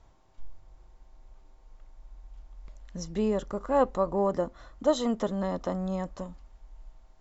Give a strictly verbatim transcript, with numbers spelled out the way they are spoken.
сбер какая погода даже интернета нету